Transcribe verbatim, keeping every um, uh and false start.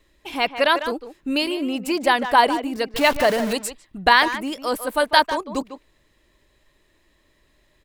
ਹੈਕਰਾਂ ਤੋਂ ਮੇਰੀ ਨਿੱਜੀ ਜਾਣਕਾਰੀ ਦੀ ਰੱਖਿਆ ਕਰਨ ਵਿੱਚ ਬੈਂਕ ਦੀ ਅਸਫ਼ਲਤਾ ਤੋਂ ਦੁਖੀ ਹਾਂ।